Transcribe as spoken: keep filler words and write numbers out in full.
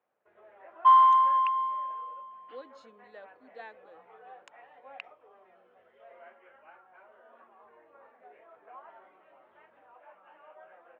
Wo dzim le Kudagbe.